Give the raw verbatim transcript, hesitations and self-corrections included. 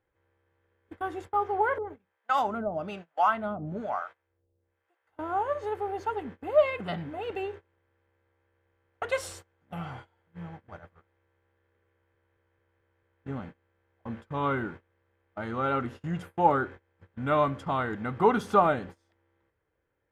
Because you spelled the word right. No, no, no, I mean, why not more? Because if it was something big, then maybe. But just, uh, you know, whatever. Doing. I'm tired. I let out a huge fart. Now I'm tired. Now go to science.